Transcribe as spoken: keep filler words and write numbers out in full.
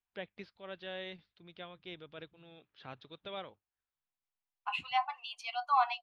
Practice করা যায়? তুমি কি আমাকে এই ব্যাপারে কোনো সাহায্য করতে পারো? আসলে আমার নিজেরও তো অনেক